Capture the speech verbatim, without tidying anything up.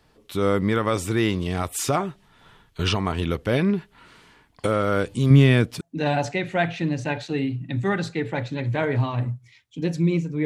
Мировоззрение отца, Jean-Marie Le Pen, uh, имеет... The escape fraction is actually, inverted escape fraction is very high. So that means that we